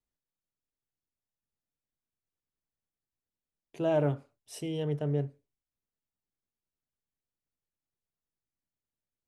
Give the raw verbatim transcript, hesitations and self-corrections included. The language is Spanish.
Claro, sí, a mí también.